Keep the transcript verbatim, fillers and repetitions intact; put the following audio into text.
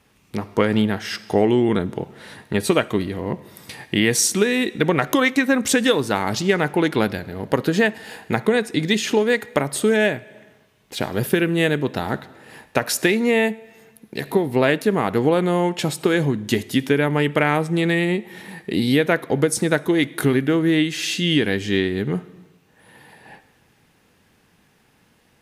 napojený na školu nebo něco takového, jestli, nebo nakolik je ten předěl září a nakolik leden, jo? Protože nakonec, i když člověk pracuje třeba ve firmě nebo tak, tak stejně jako v létě má dovolenou, často jeho děti teda mají prázdniny, je tak obecně takový klidovější režim.